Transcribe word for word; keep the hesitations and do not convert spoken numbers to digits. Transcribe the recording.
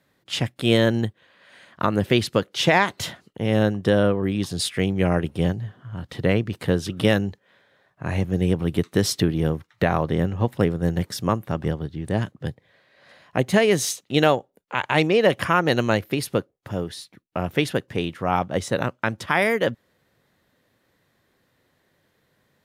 check in on the Facebook chat. And uh, we're using StreamYard again uh, today because, again, I haven't been able to get this studio dialed in. Hopefully within the next month I'll be able to do that. But I tell you, you know, I, I made a comment on my Facebook post, uh, Facebook page, Rob. I said, I'm, I'm tired of